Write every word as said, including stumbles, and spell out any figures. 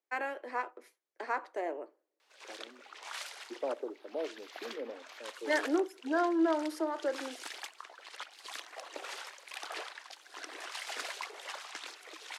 O cara ra- rapta ela. Caramba. E são atores famosos no filme ou não? Atores... Não, não, não, não são atores muito...